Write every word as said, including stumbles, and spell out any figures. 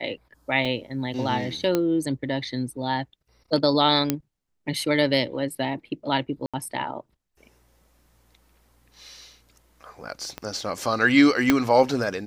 right? And like a lot of Mm-hmm. shows and productions left. So the long and short of it was that people, a lot of people lost out. That's that's not fun. Are you are you involved in that in,